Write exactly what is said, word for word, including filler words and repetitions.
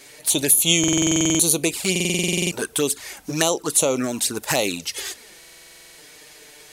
to the fuse. There's a big heat that does melt the toner onto the page.